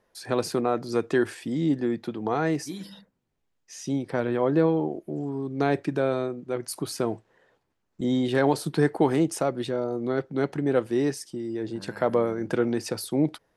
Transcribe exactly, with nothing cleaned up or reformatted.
relacionados a ter filho e tudo mais. Ixi, Sim, cara, e olha o, o naipe da, da discussão. E já é um assunto recorrente, sabe? Já não é, não é a primeira vez que a gente acaba ah, entrando nesse assunto.